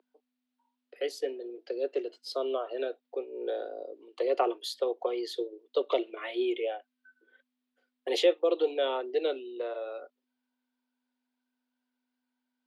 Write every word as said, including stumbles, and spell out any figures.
بحيث إن المنتجات اللي تتصنّع هنا تكون آه، منتجات على مستوى كويس وطبقًا للمعايير يعني. أنا شايف برضه إن عندنا ال